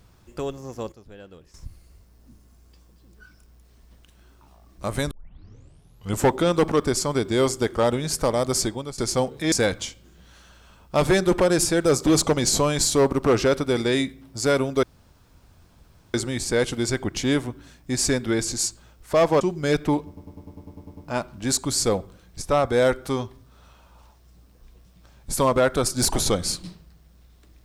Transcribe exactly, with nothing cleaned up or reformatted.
todos os outros vereadores. Havendo... Invocando a proteção de Deus, declaro instalada a segunda sessão E sete. Havendo o parecer das duas comissões sobre o projeto de lei zero um barra dois mil e sete do Executivo, e sendo esses favoráveis, submeto a discussão. Está aberto... Estão abertas as discussões.